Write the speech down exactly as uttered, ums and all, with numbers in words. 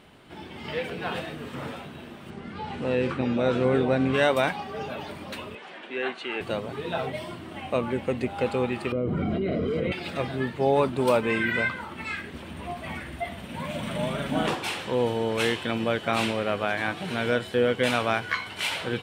एक number road बन गया बा, यही चाहिए था बा। पब्लिक को दिक्कत हो रही थी बा, अब बहुत दुआ देगी बा। ओहो एक नंबर काम हो रहा बा। यहाँ का नगर सेवक है ना बा,